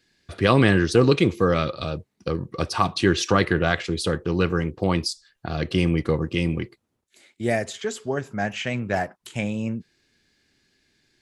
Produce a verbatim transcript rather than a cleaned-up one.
F P L managers, they're looking for a, a, a top tier striker to actually start delivering points uh, game week over game week. Yeah, it's just worth mentioning that Kane